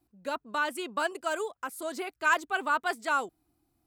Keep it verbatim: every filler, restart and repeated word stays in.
गप्पबाजी बन्द करू आ सोझे काज पर वापस जाउ!